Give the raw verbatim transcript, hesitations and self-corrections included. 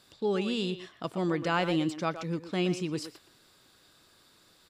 employee, a former diving instructor who claims he was